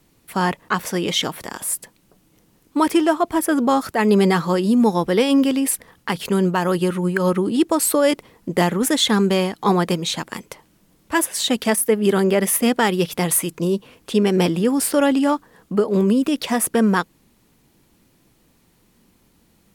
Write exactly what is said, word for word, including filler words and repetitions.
فر افزایش یافته است. ماتیلداها پس از باخت در نیمه نهایی مقابل انگلیس اکنون برای رویارویی با سوئد در روز شنبه آماده می شوند. پس از شکست ویرانگر سه بر یک در سیدنی، تیم ملی استرالیا به امید کسب مق...